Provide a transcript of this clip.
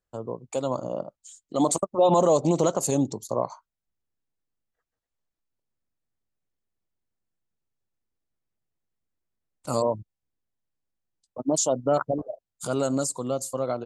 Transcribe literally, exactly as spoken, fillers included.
هو بيتكلم آه، لما اتفرجت بقى مره واثنين وثلاثه فهمته بصراحه. اه، المشهد ده خلى خلى الناس كلها تتفرج عليه.